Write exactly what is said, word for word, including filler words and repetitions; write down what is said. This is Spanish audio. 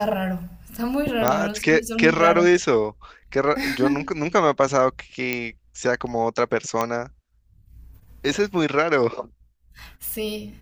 Está raro, está muy raro, Ah, ¿no? es Sí, que, son qué muy raro raros. eso. Qué ra- Yo nunca, nunca me ha pasado que sea como otra persona. Eso es muy raro. Sí.